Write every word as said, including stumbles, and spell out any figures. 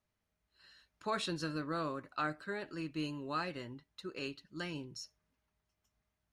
Portions of the road are currently being widened to eight lanes.